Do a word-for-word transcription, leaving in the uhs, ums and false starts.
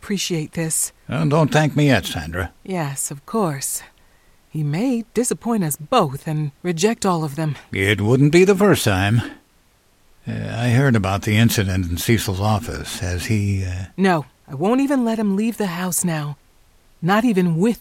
appreciate this. Oh, don't thank me yet, Sandra. Yes, of course. He may disappoint us both and reject all of them. It wouldn't be the first time. Uh, I heard about the incident in Cecil's office. Has he... Uh... No, I won't even let him leave the house now. Not even with